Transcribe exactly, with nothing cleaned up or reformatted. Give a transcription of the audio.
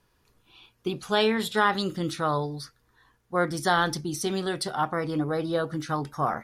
The player's driving controls were designed to be similar to operating a radio-controlled car.